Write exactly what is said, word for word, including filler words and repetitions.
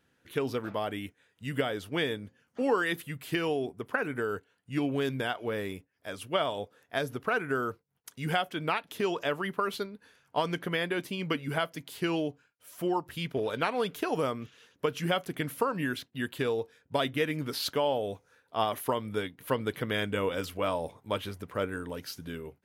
kills everybody, you guys win. Or if you kill the Predator, you'll win that way as well. As the Predator, you have to not kill every person on the commando team, but you have to kill four people. And not only kill them, but you have to confirm your your kill by getting the skull uh, from the from the commando as well, much as the Predator likes to do.